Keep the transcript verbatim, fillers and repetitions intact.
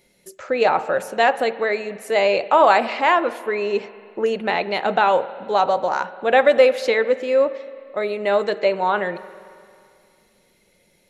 Pre-offer. So that's like where you'd say, oh, I have a free lead magnet about blah, blah, blah. Whatever they've shared with you, or you know that they want, or